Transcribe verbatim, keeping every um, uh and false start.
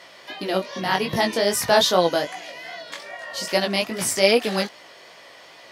You know, Maddie Penta is special, but she's going to make a mistake, and when